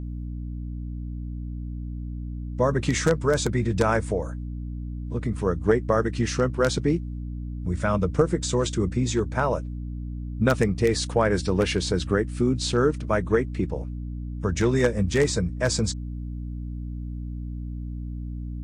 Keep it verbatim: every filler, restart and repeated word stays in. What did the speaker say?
Barbecue shrimp recipe to die for. Looking for a great barbecue shrimp recipe? We found the perfect source to appease your palate. Nothing tastes quite as delicious as great food served by great people. For Julia and Jason, Essence